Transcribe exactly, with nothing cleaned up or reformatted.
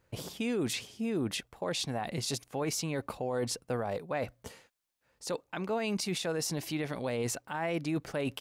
A huge, huge portion of that is just voicing your chords the right way. So I'm going to show this in a few different ways. I do play